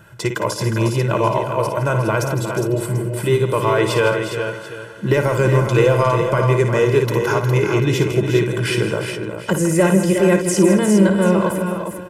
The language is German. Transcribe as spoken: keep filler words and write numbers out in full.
Tick aus den Medien, aber auch aus anderen Leistungsberufen, Pflegebereiche, Lehrerinnen und Lehrer bei mir gemeldet und haben mir ähnliche Probleme geschildert. Also Sie sagen, die Reaktionen äh, auf, auf